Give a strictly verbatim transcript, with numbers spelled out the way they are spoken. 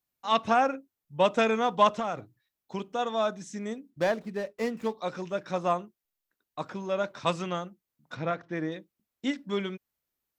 atar, batarına batar. Kurtlar Vadisi'nin belki de en çok akılda kazan, akıllara kazınan karakteri ilk bölüm